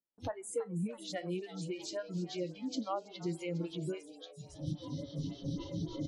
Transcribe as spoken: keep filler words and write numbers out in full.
Faleceu no Rio de Janeiro, nos deixando no dia vinte e nove de dezembro de dois mil.